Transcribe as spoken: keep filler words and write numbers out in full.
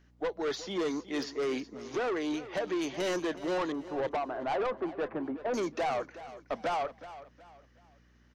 what we're seeing is a very heavy-handed warning to Obama, and I don't think there can be any doubt about